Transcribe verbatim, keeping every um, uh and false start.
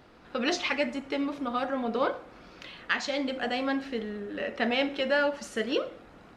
فبلاش الحاجات دي تتم في نهار رمضان عشان نبقى دايما في التمام كده وفي السليم.